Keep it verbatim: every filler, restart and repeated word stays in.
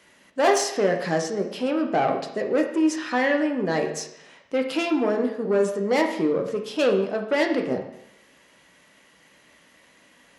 Thus, fair cousin, it came about that with these hireling knights there came one who was the nephew of the king of Brandegond.